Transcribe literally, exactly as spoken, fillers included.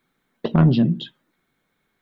Plangent.